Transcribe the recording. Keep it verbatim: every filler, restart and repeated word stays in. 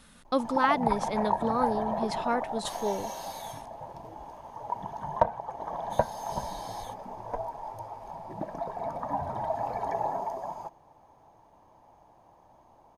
Of gladness and of longing his heart was full.